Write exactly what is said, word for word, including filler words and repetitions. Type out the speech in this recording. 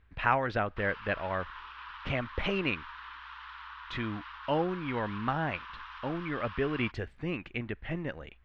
powers out there that are campaigning to own your mind, own your ability to think independently.